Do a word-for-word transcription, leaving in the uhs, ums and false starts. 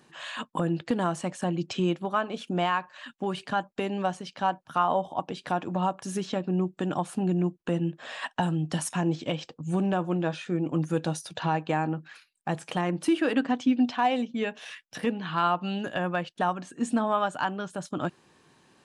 Und genau, Sexualität, woran ich merke, wo ich gerade bin, was ich gerade brauche, ob ich gerade überhaupt sicher genug bin, offen genug bin. Ähm, das fand ich echt wunder, wunderschön und würde das total gerne als kleinen psychoedukativen Teil hier drin haben, äh, weil ich glaube, das ist nochmal was anderes, das von euch